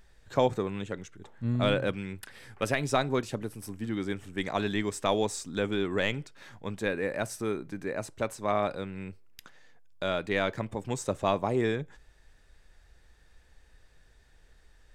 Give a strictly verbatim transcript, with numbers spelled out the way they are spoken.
Gekauft, aber noch nicht angespielt. Mhm. Aber, ähm, was ich eigentlich sagen wollte, ich habe letztens so ein Video gesehen, von wegen alle Lego Star Wars Level ranked. Und der, der, erste, der, der erste Platz war ähm, äh, der Kampf auf Mustafar, weil